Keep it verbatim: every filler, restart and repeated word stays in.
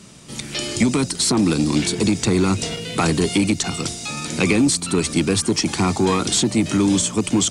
Hubert Sumlin und Eddie Taylor, beide E-Gitarre. Ergänzt durch die beste Chicagoer City Blues Rhythmus